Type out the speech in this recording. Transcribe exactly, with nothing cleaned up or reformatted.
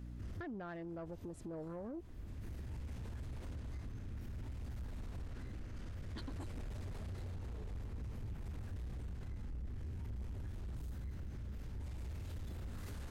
I'm not in love with Miss Milroy.